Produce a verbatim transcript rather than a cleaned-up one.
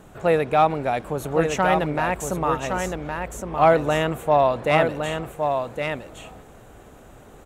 Play the Goblin guy because we're trying to maximize. We're trying to maximize our landfall damage. Our landfall damage.